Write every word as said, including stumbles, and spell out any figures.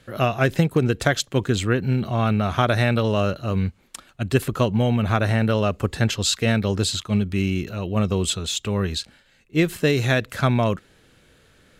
Uh, I think when the textbook is written on uh, how to handle a, um, a difficult moment, how to handle a potential scandal, this is going to be uh, one of those uh, stories. If they had come out